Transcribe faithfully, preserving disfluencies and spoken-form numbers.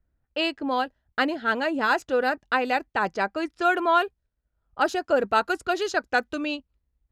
एक मोल आनी हांगां ह्या स्टोरांत आयल्यार ताच्याकय चड मोल? अशें करपाकच कशे शकतात तुमी?